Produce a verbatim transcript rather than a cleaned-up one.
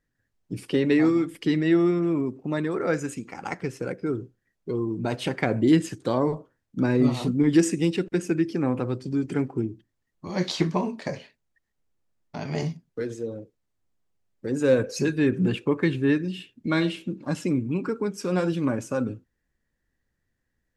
E fiquei meio, Aham. fiquei meio com uma neurose, assim, caraca, será que eu, eu bati a cabeça e tal? Mas Aham. no dia seguinte eu percebi que não, tava tudo tranquilo. Pô, que bom, cara. Amém. Pois é. Pois é, pra você Sim. vê, das poucas vezes, mas assim, nunca aconteceu nada demais, sabe?